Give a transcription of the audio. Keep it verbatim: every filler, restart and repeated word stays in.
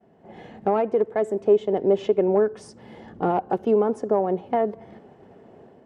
Now, I did a presentation at Michigan Works uh, a few months ago and had